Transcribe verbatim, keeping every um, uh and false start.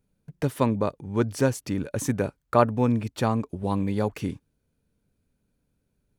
ꯇ ꯐꯪꯕ ꯋꯨꯠꯖ ꯁ꯭ꯇꯤꯜ ꯑꯁꯤꯗ ꯀꯥꯔꯕꯣꯟꯒꯤ ꯆꯥꯡ ꯋꯥꯡꯅ ꯌꯥꯎꯈꯤ꯫